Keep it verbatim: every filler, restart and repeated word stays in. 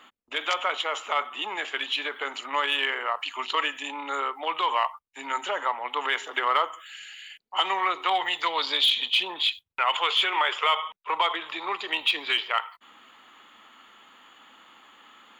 De data aceasta, din nefericire pentru noi, apicultorii din Moldova, din întreaga Moldova, este adevărat, anul două mii douăzeci și cinci a fost cel mai slab, probabil din ultimii cincizeci de ani.